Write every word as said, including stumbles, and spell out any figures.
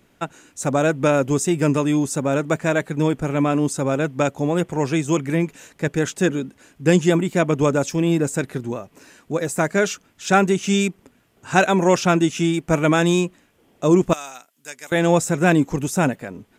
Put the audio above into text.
سەبارەت بە دۆسەی گەندەڵی و سەبارەت بە کاراکردنەوەی پەرلەمان و سەبارەت بە کۆمەڵی پرۆژەی زۆر گرنگ کە پێشتر دەنگی ئەمریکا بە دوواداچوونی لەسەر کردووە و ئێستاکەش شاندێکی هەر ئەمڕۆ شاندێکی پەرلەمانی ئەوروپا دەگەڕێنەوە سەردانی کوردستانەکەن.